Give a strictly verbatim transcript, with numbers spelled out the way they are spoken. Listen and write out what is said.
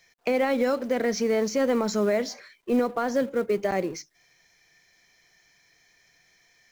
Era lloc de residència de masovers i no pas dels propietaris.